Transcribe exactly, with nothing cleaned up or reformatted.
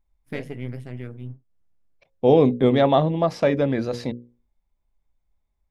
Festa de aniversário de alguém. Ou eu me amarro numa saída mesmo, assim,